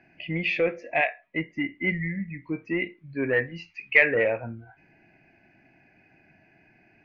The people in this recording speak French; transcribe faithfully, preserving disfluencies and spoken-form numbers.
Kmichot a été élu du côté de la liste Galerne.